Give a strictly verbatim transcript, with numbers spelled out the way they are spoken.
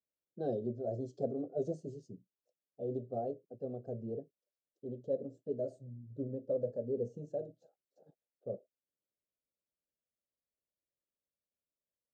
Não, ele, a gente quebra uma. Eu já assisti assim. Aí ele vai até uma cadeira, ele quebra uns pedaços do metal da cadeira, assim, sabe? Ó,